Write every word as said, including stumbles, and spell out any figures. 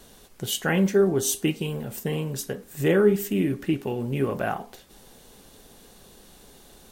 The stranger was speaking of things that very few people knew about.